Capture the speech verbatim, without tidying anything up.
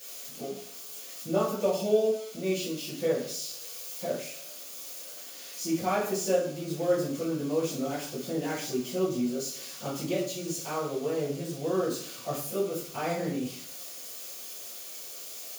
Not that the whole nation should perish. Perish. See, Caiaphas said these words and put them into motion. The plan to actually kill Jesus, um, to get Jesus out of the way. And his words are filled with irony.